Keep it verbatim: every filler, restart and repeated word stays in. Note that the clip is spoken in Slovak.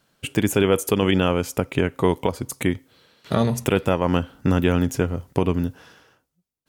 štyridsaťdeväť tónový náves, taký ako klasicky Áno. stretávame na diaľniciach a podobne.